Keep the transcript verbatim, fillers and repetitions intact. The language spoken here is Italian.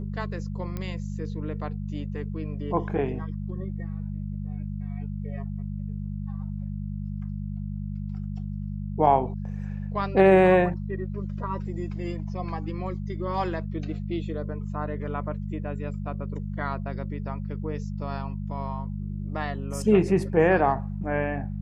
truccate scommesse sulle partite, quindi Ok, in alcuni casi si pensa anche a partite truccate. wow. Quando ci sono Eh, questi risultati di, di, insomma, di molti gol è più difficile pensare che la partita sia stata truccata, capito? Anche questo è un po' bello, cioè sì, che si persone... spera. eh,